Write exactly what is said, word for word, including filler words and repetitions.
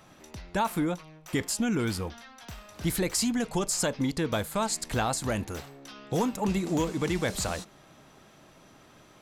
Dafür gibt's eine Lösung. Die flexible Kurzzeitmiete bei First Class Rental. Rund um die Uhr über die Website.